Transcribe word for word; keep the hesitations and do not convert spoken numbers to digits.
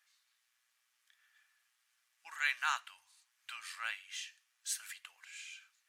O reinado dos reis servidores.